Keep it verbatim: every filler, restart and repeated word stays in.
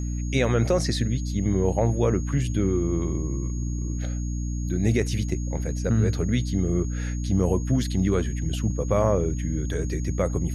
Et en même temps, c'est celui qui me renvoie le plus de, de négativité, en fait. Ça mmh. peut être lui qui me, qui me repousse, qui me dit « Ouais, tu me saoules, papa, tu t'es pas comme il